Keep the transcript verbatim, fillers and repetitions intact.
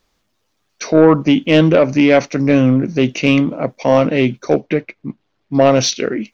Toward the end of the afternoon, they came upon a Coptic monastery.